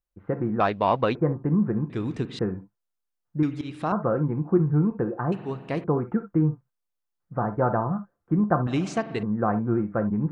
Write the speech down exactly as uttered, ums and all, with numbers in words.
sẽ bị loại bỏ bởi danh tính vĩnh cửu thực sự. Điều gì phá vỡ những khuynh hướng tự ái của cái tôi trước tiên? Và do đó, chính tâm lý xác định loại người và những